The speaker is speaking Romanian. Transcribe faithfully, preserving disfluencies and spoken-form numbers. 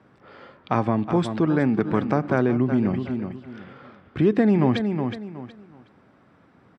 Avamposturile îndepărtate ale lumii noi. Prietenii noștri